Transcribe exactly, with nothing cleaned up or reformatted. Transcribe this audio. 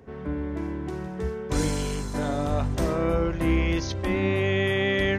Bring the Holy Spirit,